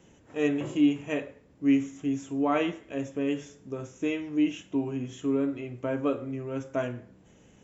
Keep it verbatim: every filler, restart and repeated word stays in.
and he had with his wife expressed the same wish to his children in private numerous time